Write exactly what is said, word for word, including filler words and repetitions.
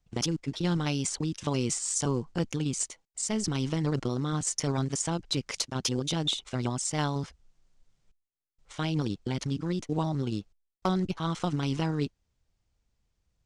that you could hear my sweet voice, so, at least, says my venerable master on the subject, but you'll judge for yourself. Finally, let me greet warmly, on behalf of my very